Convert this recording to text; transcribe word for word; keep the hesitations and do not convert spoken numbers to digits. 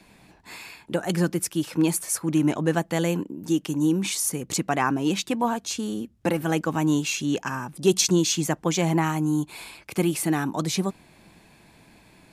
Do exotických měst s chudými obyvateli, díky nímž si připadáme ještě bohatší, privilegovanější a vděčnější za požehnání, kterých se nám od života